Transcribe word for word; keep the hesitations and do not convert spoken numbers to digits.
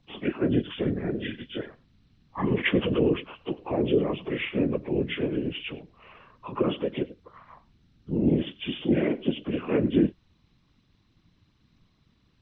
приходить к своей границе. А мы что-то того, что каждый раз пришли на получение и все. Как раз таки не стесняйтесь приходить.